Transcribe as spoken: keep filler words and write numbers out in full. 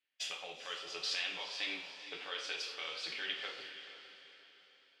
The whole process of sandboxing the process for security purposes.